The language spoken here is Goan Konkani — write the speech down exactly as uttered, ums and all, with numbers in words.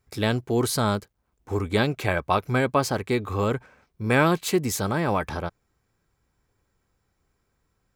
इतल्यान पोरसांत भुरग्यांक खेळपाक मेळपासारकें घर मेळत शें दिसना ह्या वाठारांत.